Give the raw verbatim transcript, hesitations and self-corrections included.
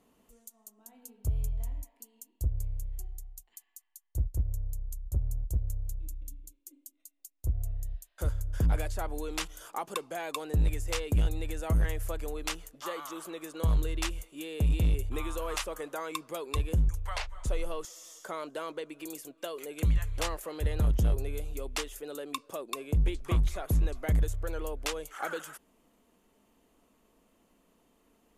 Almighty made that beat. I got chopper with me. I put a bag on the niggas' head. Young niggas out here ain't fucking with me. J Juice niggas know I'm litty. Yeah, yeah. Niggas always talking down, you broke, nigga. Tell your hoe, shh, calm down, baby, give me some throat, nigga. Where I'm from, it ain't no joke, nigga. Yo, bitch finna let me poke, nigga. Big, big chops in the back of the Sprinter, little boy. I bet you